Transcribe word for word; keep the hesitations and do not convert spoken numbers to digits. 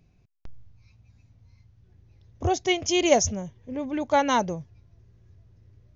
просто интересно люблю канаду